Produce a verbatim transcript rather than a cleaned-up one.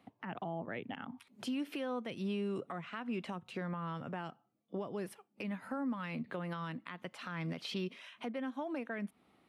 at all right now. Do you feel that you, or have you talked to your mom about what was in her mind going on at the time, that she had been a homemaker and